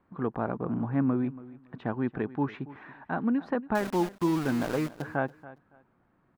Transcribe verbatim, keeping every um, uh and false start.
لپاره به مهمه وي چې هغوی پرې پوه شي. منیب صاحب پیل به وکړو له نړۍ څخه